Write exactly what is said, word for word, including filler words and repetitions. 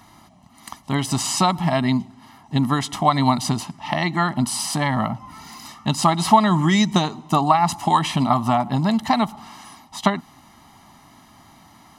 There's this subheading in verse twenty-one. It says, Hagar and Sarah. And so I just want to read the, the last portion of that and then kind of start